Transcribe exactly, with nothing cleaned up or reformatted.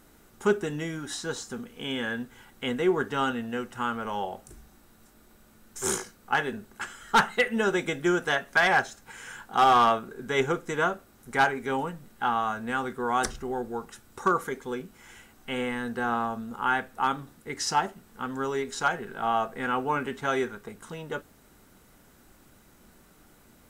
put the new system in, and they were done in no time at all. I didn't I didn't know they could do it that fast. Uh, they hooked it up, got it going. Uh, now the garage door works perfectly, and um, I, I'm excited. I'm really excited. Uh, and I wanted to tell you that they cleaned up